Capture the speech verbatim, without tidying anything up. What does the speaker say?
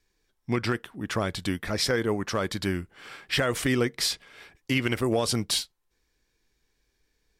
Mudryk, we tried to do. Caicedo, we tried to do. João Felix, even if it wasn't